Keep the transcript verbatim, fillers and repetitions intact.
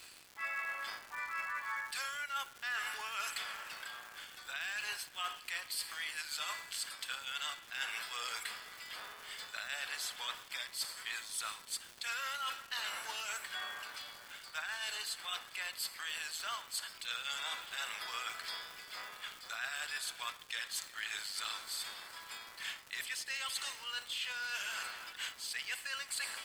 Turn up and work. That is what gets results. Turn up and work. That is what gets results. Turn up and work. That is what gets results. Turn up and work. That is what gets results. If you stay off school and shirk, say you're feeling sick